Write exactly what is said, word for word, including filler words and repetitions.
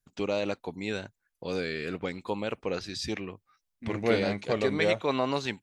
cultura de la comida o del buen comer, por así decirlo. Porque Bueno, en aquí, aquí en Colombia, México no nos